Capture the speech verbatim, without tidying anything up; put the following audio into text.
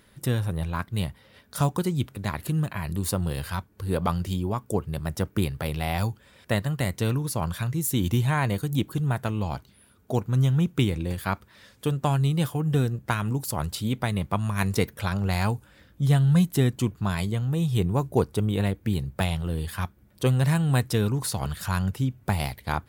เจอสัญลักษณ์เนี่ยเขาก็จะหยิบกระดาษขึ้นมาอ่านดูเสมอครับเผื่อบางทีว่ากฎเนี่ยมันจะเปลี่ยนไปแล้วแต่ตั้งแต่เจอลูกศรครั้งที่สี่ที่ห้าเนี่ยก็หยิบขึ้นมาตลอดกฎมันยังไม่เปลี่ยนเลยครับจนตอนนี้เนี่ยเขาเดินตามลูกศรชี้ไปเนี่ยประมาณเจ็ดครั้งแล้วยังไม่เจอจุดหมายยังไม่เห็นว่ากฎจะมีอะไรเปลี่ยนแปลงเลยครับจนกระทั่งมาเจอลูกศรครั้งที่แปดครับ